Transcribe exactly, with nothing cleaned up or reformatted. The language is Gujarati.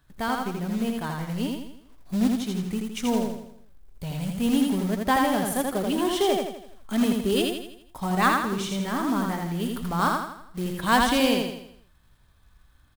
તા વિલંબને કારણે હું ચિંતિત છું. તેણે તેની ગુણવત્તાને અસર કરી હશે અને તે ખોરાક વિશેના મારા લેખમાં દેખાશે.